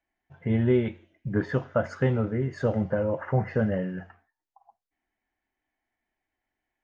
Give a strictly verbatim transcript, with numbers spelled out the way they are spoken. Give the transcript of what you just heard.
et les de surface rénovées seront alors fonctionnelles.